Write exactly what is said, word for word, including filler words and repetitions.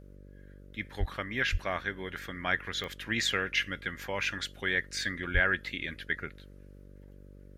Die Programmiersprache wurde von Microsoft Research mit dem Forschungsprojekt Singularity entwickelt.